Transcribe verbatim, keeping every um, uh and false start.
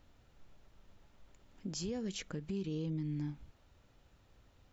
девочка беременна